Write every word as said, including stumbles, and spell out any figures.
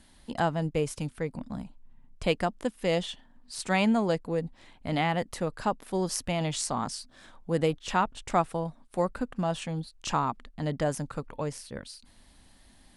the oven, basting frequently. Take up the fish, strain the liquid, and add it to a cupful of Spanish sauce with a chopped truffle, four cooked mushrooms chopped, and a dozen cooked oysters.